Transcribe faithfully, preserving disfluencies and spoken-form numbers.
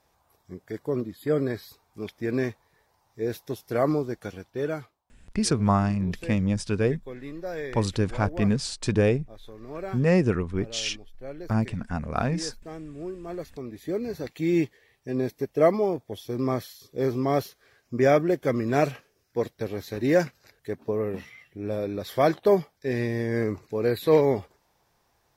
en qué condiciones nos tiene estos tramos de carretera. Peace of mind came yesterday, positive happiness today, neither of which I can analyze. Están muy malas condiciones. Aquí en este tramo pues es más, es más viable caminar por terracería que por la, el asfalto. Eh, por eso